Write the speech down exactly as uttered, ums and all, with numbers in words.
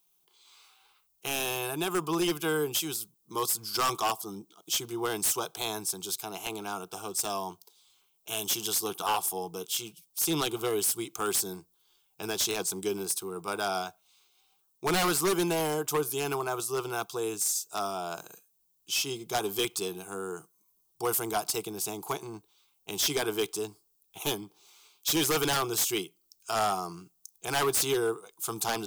And I never believed her, and she was most drunk often. She'd be wearing sweatpants and just kind of hanging out at the hotel, and she just looked awful, but she seemed like a very sweet person, and that she had some goodness to her. But uh, when I was living there, towards the end of when I was living in that place, uh, she got evicted. Her boyfriend got taken to San Quentin, and she got evicted, and she was living out on the street. Um, and I would see her from time to